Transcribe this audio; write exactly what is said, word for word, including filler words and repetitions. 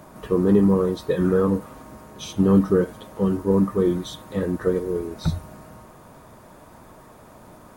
To minimize the amount of snowdrift on roadways and railways.